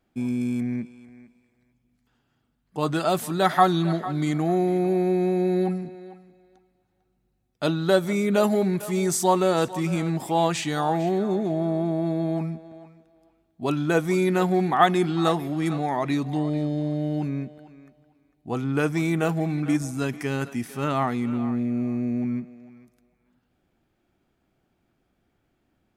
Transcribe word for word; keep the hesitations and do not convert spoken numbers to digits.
قد أفلح المؤمنون الذين هم في صلاتهم خاشعون والذين هم عن اللغو معرضون والذين هم للزكاة فاعلون